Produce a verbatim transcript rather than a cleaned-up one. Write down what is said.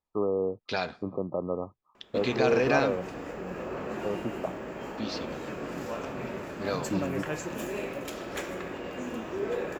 estuve claro. intentándolo. ¿Y qué carrera? De, de pista. Física. Pero... Sí.